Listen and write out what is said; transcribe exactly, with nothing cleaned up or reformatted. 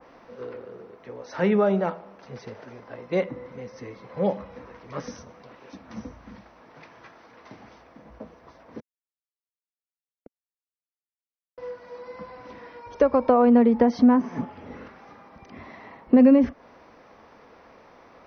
今日は幸いな人生という題でメッセージをいただきます。お願いいたします。一言お祈りいたします。恵み